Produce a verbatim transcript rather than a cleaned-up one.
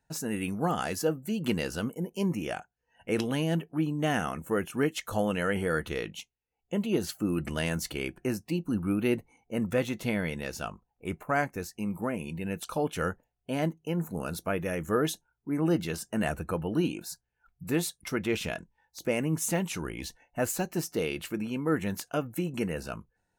fascinating rise of veganism in India, a land renowned for its rich culinary heritage. India's food landscape is deeply rooted in vegetarianism, a practice ingrained in its culture and influenced by diverse religious and ethical beliefs. This tradition, spanning centuries, has set the stage for the emergence of veganism,